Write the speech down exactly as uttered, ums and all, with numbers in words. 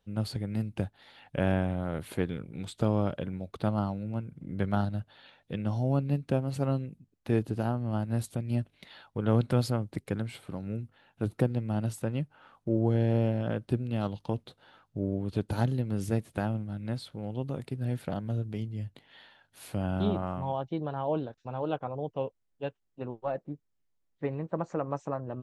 نفسك ان انت آه، في المستوى المجتمع عموما، بمعنى ان هو ان انت مثلا ت- تتعامل مع ناس تانية. ولو انت مثلا ما بتتكلمش في العموم، تتكلم مع ناس تانية وتبني علاقات وتتعلم ازاي تتعامل مع الناس، والموضوع ده اكيد هيفرق عن المدى البعيد يعني. ف اكيد، ما هو اكيد، ما انا هقول لك ما انا هقول لك على نقطه جت دلوقتي، في ان انت مثلا مثلا